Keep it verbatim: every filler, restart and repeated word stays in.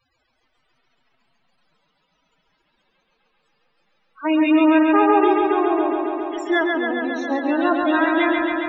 Ay, mi amor, es la blusa de la playa.